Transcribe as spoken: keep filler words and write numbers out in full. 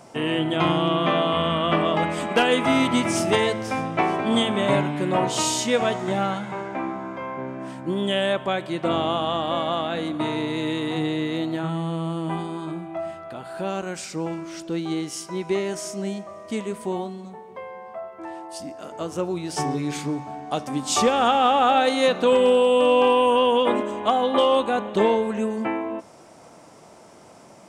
Дай видеть свет немеркнущего дня, не покидай меня. Как хорошо, что есть небесный телефон. Зову и слышу, отвечает он: алло, готовлю